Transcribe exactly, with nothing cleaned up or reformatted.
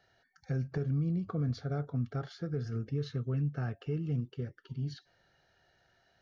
El termini començarà a comptar-se des del dia següent a aquell en què adquirisca.